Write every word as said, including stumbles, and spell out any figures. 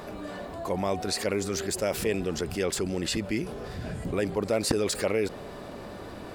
com altres carrers doncs, que està fent doncs, aquí al seu municipi, la importància dels carrers